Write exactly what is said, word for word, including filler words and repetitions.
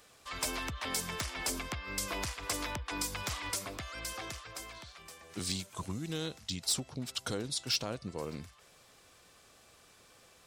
Wie Grüne die Zukunft Kölns gestalten wollen.